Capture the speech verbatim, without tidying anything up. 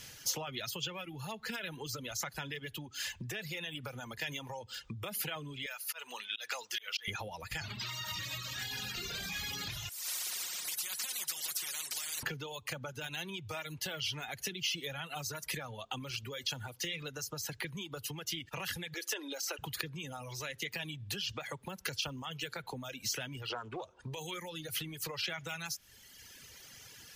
سڵاوی ئاسۆجەوار و هاوکارم ئوزم یاساکتان لێبێت و دەرهێنەری بەرنامەکانی ئەمڕۆ بە فراونوریە فەرمون لەگەڵ درێژەی هەواڵەکان. میدیاکانی دەوڵەتی ئێران بڵاویان کردەوە کە بەدانانی بارمتە ژنە ئەکتەریشی ئێران ئازاد کراوە. ئەمەش دوای چەند هەفتەیەک لە دەست بەسەرکردنی بە تومەتی ڕەخنەگرتن لە سەرکوتکردنی ناڕەزایەتیەکانی دژ بە حکومەت کە چەند مانگێکە کۆماری ئیسلامی هەژاندووە. بەهۆی ڕۆڵی لە فیلمی فرۆشیار داناست